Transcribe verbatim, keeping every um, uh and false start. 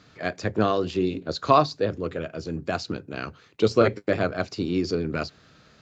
at technology as cost. They have to look at it as investment now, just like they have F T Es as investment.